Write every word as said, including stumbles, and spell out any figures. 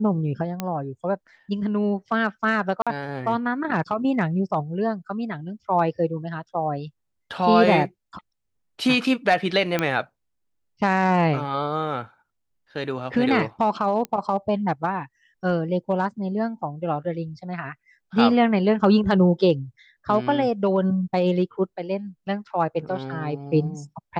หนุ่มอยู่เขายังหล่ออยู่เขาก็ยิงธนูฟาดฟาดแล้วก็ใช่ตอนนั้นน่ะเขามีหนังอยู่สองเรื่องเขามีหนังเรื่องทรอยเคยดูไหมคะทรอยทอยที่แบบที่ที่แบรดพิตต์เล่นใช่ไหมครับใช่ อ๋อเคยดูครับเคยดูคือน่ะพอเขาพอเขาเป็นแบบว่าเออเลโกลัสในเรื่องของ The Lord of the Ring ใช่ไหมคะนี่ครับเรื่องในเรื่องเขายิงธนูเก่งอืเขาก็เลยมโดนไปรีครูทไปเล่นเรื่องทรอยเป็นอืเจ้าชาย Prince ม of